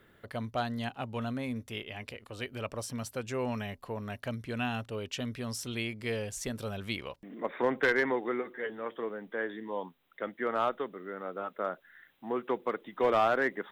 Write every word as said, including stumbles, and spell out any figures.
Campagna abbonamenti e anche così della prossima stagione con campionato e Champions League si entra nel vivo. Affronteremo quello che è il nostro ventesimo campionato, perché è una data molto particolare che